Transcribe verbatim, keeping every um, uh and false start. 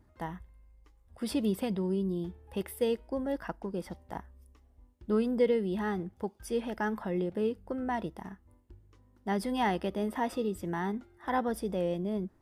구십이 세 노인이 백 세의 꿈을 갖고 계셨다. 노인들을 위한 복지회관 건립의 꿈말이다. 나중에 알게 된 사실이지만 할아버지 내외는